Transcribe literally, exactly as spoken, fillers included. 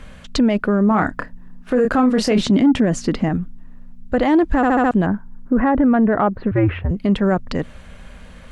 to make a remark, for the conversation interested him, but Anna Pavlovna, who had him under observation, interrupted.